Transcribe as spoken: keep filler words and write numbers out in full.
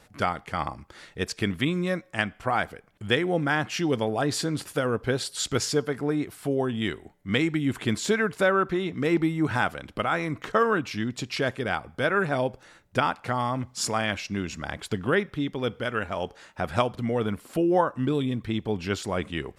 dot com. It's convenient and private. They will match you with a licensed therapist specifically for you. Maybe you've considered therapy, maybe you haven't, but I encourage you to check it out. BetterHelp dot com slash Newsmax. The great people at BetterHelp have helped more than four million people just like you.